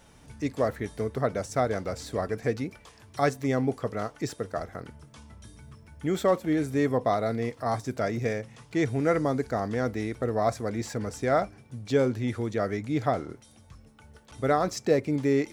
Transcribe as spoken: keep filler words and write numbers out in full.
ਇੱਕ ਵਾਰ ਫਿਰ ਤੋਂ ਤੁਹਾਡਾ ਸਾਰਿਆਂ ਦਾ ਸਵਾਗਤ ਹੈ ਜੀ। ਅੱਜ ਦੀਆਂ ਮੁੱਖ ਖਬਰਾਂ ਇਸ ਪ੍ਰਕਾਰ ਹਨ। ਨਿਊ ਸਾਊਥ ਵੇਲਜ਼ ਦੇ ਵਪਾਰਾਂ ਨੇ ਆਸ ਜਤਾਈ ਹੈ ਕਿ ਹੁਨਰਮੰਦ ਕਾਮਿਆਂ ਦੇ ਪ੍ਰਵਾਸ ਵਾਲੀ ਸਮੱਸਿਆ ਜਲਦ ਹੀ ਹੋ ਜਾਵੇਗੀ ਹੱਲ। ਬ੍ਰਾਂਚ ਸਟੈਕਿੰਗ ਦੇ